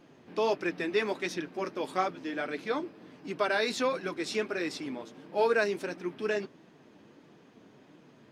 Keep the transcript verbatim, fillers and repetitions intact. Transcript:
Todos pretendemos que es el puerto hub de la región y para eso lo que siempre decimos, obras de infraestructura en